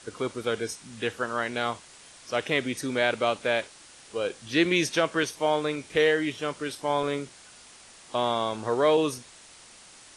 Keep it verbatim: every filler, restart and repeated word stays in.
The Clippers are just different right now. So I can't be too mad about that. But Jimmy's jumper is falling. Terry's jumper is falling. Um, Hero's